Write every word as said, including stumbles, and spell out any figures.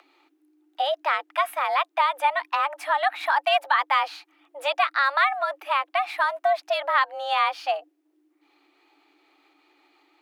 এই টাটকা স্যালাডটা যেন এক ঝলক সতেজ বাতাস, যেটা আমার মধ্যে একটা সন্তুষ্টির ভাব নিয়ে আসে।